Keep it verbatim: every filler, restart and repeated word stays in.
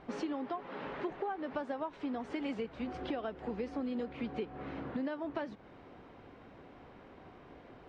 Si longtemps, pourquoi ne pas avoir financé les études qui auraient prouvé son innocuité? Nous n'avons pas eu